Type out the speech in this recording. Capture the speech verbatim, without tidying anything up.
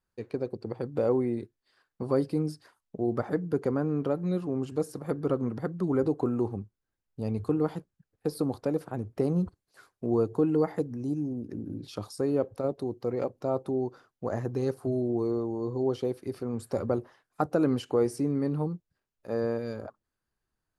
كده كنت بحب قوي فايكنجز. وبحب كمان راجنر، ومش بس بحب راجنر، بحب ولاده كلهم. يعني كل واحد تحسه مختلف عن التاني، وكل واحد ليه ال- الشخصية بتاعته والطريقة بتاعته وأهدافه، وهو شايف ايه في المستقبل. حتى اللي مش كويسين منهم، آه،